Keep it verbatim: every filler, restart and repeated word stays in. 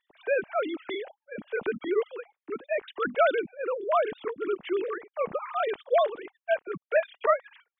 That's how you feel, and says it beautifully, with expert guidance and a wide assortment of jewelry of the highest quality at the best price.